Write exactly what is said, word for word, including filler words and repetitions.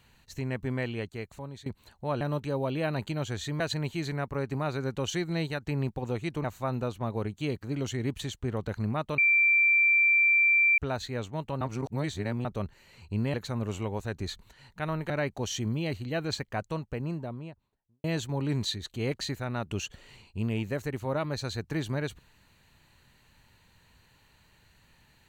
στην επιμέλεια και εκφώνηση. Ο Νότια Ουαλία ανακοίνωσε σήμερα συνεχίζει να προετοιμάζεται το Σίδνεϊ για την υποδοχή του φαντασμαγορική εκδήλωση ρήψης πυροτεχνημάτων. Πλασιασμό των αυσουργοϊσιρέμματων. Η Νέα Αλεξάνδρος λογοθέτης. Κανονικά είκοσι μία χιλιάδες εκατόν πενήντα μία νέες μολύνσεις και έξι θανάτους. Είναι η δεύτερη φορά μέσα σε τρεις μέρες